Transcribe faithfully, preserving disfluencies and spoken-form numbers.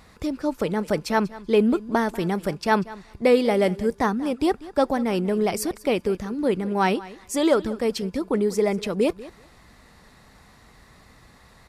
thêm không phẩy năm phần trăm lên mức ba phẩy năm phần trăm. Đây là lần thứ tám liên tiếp cơ quan này nâng lãi suất kể từ tháng mười năm ngoái. Dữ liệu thống kê chính thức của New Zealand cho biết,